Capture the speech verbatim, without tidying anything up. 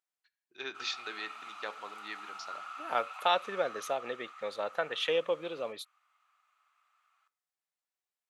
Eee, dışında bir etkinlik yapmadım diyebilirim sana. Ya, tatil beldesi abi ne bekliyorsun zaten de şey yapabiliriz ama is